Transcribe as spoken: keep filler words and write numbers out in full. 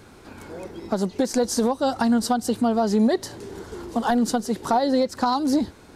Also bis letzte Woche einundzwanzig Mal war sie mit und einundzwanzig Preise, jetzt kam sie.